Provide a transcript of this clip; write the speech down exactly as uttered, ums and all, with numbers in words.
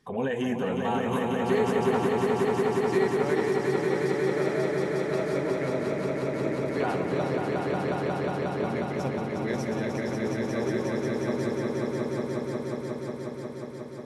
Como lejito, hermano. Sí, sí, sí, sí, sí, sí, sí, sí, sí, claro, claro, claro, claro, claro.